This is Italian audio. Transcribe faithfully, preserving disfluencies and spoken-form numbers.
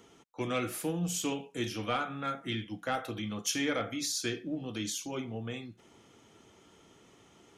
Con Alfonso e Giovanna il ducato di Nocera visse uno dei suoi momenti